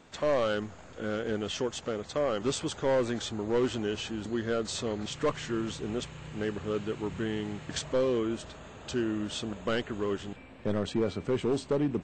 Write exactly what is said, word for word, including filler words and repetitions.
time uh, in a short span of time. This was causing some erosion issues. We had some structures in this neighborhood that were being exposed to some bank erosion. N R C S officials studied the